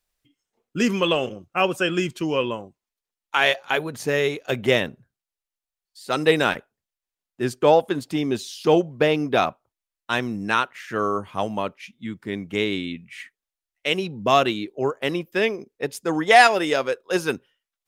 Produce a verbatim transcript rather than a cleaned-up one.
leave him alone. I would say leave Tua alone. I, I would say, again, Sunday night, this Dolphins team is so banged up, I'm not sure how much you can gauge anybody or anything. It's the reality of it. Listen,